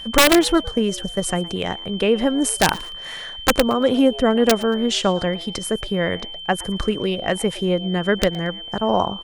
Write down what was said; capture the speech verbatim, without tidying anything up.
The brothers were pleased with this idea and gave him the stuff, but the moment he had thrown it over his shoulder, he disappeared as completely as if he had never been there at all.